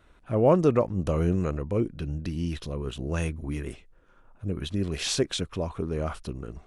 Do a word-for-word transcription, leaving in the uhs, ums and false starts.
I wandered up and down and about Dundee till I was leg-weary, and it was nearly six o'clock in the afternoon.